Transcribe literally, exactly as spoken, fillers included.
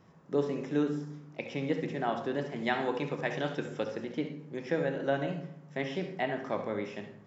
Those include exchanges between our students and young working professionals to facilitate mutual learning, friendship, and cooperation.